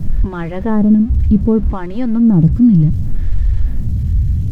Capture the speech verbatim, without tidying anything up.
മഴ കാരണം ഇപ്പോൾ പണിയൊന്നും നടക്കുന്നില്ല.